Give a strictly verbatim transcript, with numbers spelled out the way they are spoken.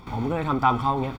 ผมก็เลยทำตามเขาอย่างเงี้ย